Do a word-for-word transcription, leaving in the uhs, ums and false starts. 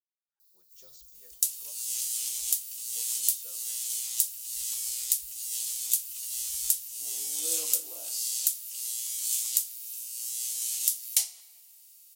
would just be a glockenspiel. It wasn't so messy. A little bit less.